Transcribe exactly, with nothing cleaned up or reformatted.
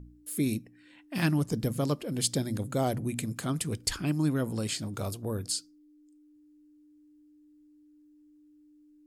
feet, and with a developed understanding of God, we can come to a timely revelation of God's words.